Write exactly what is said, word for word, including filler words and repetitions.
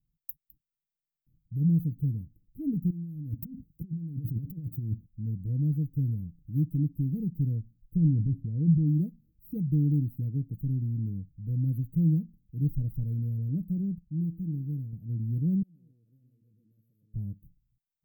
Bomas of Kenya. Kali Kenya tu kumana yetu yatagati ni Bomas of Kenya. Giki ni kigarikiro Kenya bushya undoire cia nduriri cia guku bururi-ini. Bomas of Kenya iri barabara-ini ya Lang'ata Road ni kanegera rũriĩ rwa Park.